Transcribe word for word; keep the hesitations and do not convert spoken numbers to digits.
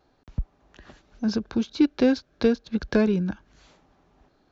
запусти тест тест викторина